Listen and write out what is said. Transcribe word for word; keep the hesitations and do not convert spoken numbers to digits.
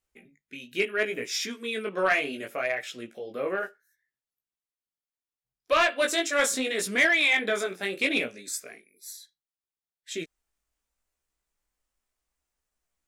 be getting ready to shoot me in the brain if I actually pulled over. But what's interesting is Marianne doesn't think any of these things. She